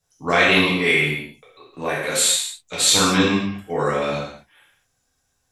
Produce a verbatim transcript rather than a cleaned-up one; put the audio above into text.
writing a like a, s- a sermon or a